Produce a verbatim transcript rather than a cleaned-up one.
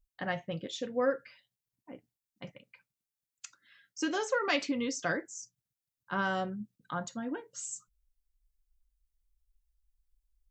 and I think it should work. I, I think. So those were my two new starts. Um, on to my whips.